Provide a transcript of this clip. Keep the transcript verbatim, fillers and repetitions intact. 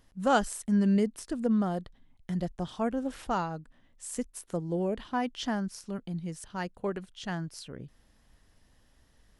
Thus, in the midst of the mud and at the heart of the fog, sits the Lord High Chancellor in his High Court of Chancery.